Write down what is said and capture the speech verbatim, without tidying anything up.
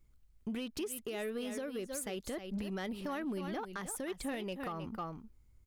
British এয়াৰৱেজৰ ৱেবছাইটত বিমান সেৱাৰ মূল্য আচৰিত ধৰণে কম।